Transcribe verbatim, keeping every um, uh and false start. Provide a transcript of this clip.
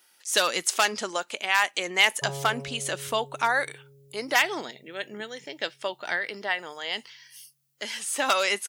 So it's fun to look at, and that's a fun piece of folk art in Dinoland. You wouldn't really think of folk art in Dinoland. So it's